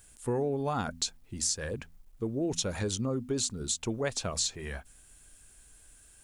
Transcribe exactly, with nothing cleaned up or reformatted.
For all that, he said, the water has no business to wet us here.